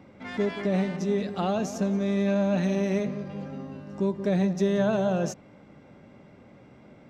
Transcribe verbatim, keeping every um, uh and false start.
को कहजे आस में आहे को कहजे आस